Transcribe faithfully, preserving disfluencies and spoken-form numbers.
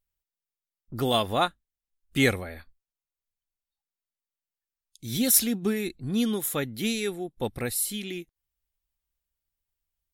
Глава первая. Если бы Нину Фадееву попросили...